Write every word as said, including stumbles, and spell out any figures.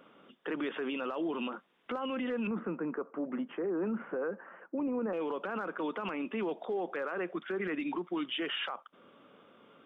trebuie să vină la urmă. Planurile nu sunt încă publice, însă Uniunea Europeană ar căuta mai întâi o cooperare cu țările din grupul G șapte.